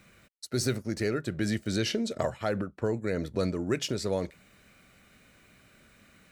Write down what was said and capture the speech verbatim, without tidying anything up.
Specifically tailored to busy physicians, our hybrid programs blend the richness of on